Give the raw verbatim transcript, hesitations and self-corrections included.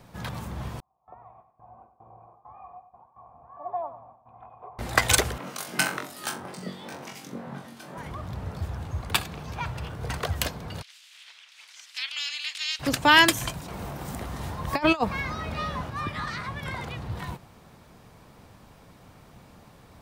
Tus fans. Carlos.